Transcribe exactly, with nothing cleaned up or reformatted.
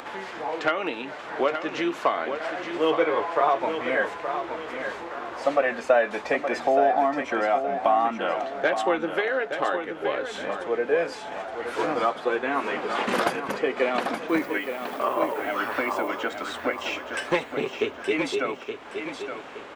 Tony, what did you find? A little bit of a problem here. Somebody decided to take this whole armature out in Bondo. That's where the Vera target was. That's what it is. Flip it upside down. They just decided to take it out completely and replace it with just a switch. Insto.